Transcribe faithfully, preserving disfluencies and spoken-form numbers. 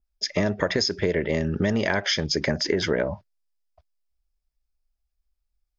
and participated in many actions against Israel.